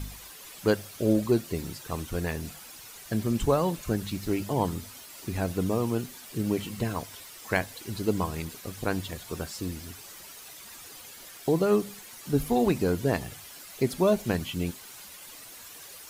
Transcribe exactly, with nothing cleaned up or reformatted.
But all good things come to an end, and from twelve twenty-three on, we have the moment in which doubt crept into the mind of Francesco d'Assisi. Although, before we go there, it's worth mentioning